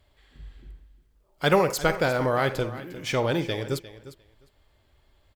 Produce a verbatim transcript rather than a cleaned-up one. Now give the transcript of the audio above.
I don't expect that M R I to show anything at this point.